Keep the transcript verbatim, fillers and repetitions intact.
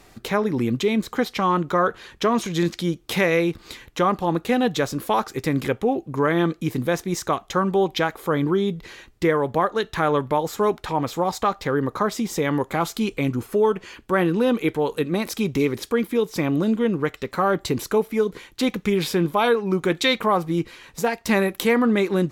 Kelly, Liam James, Chris Chan, Gart, John Straczynski, Kay, John Paul McKenna, Justin Fox, Etienne Grepeau, Graham, Ethan Vesby, Scott Turnbull, Jack Frayne Reed, Daryl Bartlett, Tyler Balsrope, Thomas Rostock, Terry McCarthy, Sam Murkowski, Andrew Ford, Brandon Lim, April Itmansky, David Springfield, Sam Lindgren, Rick Descartes, Tim Schofield, Jacob Peterson, Violet Luca, Jay Crosby, Zach Tennant, Cameron Maitland,